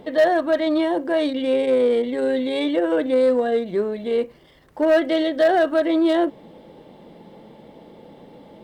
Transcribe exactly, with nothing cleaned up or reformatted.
Добрыня-гай, люли-люли, ой, люли, кодель добрыня.